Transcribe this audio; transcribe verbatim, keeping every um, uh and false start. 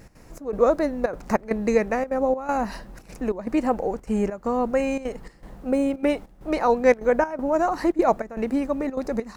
สมมติว่าเป็นแบบตัดเงินเดือนได้ไหมเพราะว่าหรือว่าให้พี่ทำโอทีแล้วก็ไม่ไม่ไม่ไม่เอาเงินก็ได้เพราะว่าถ้าให้พี่ออกไปตอนนี้พี่ก็ไม่รู้จะไป